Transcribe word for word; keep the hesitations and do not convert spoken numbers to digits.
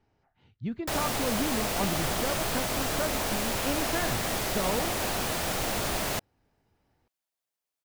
You can talk to a human on the Discover customer service team anytime. So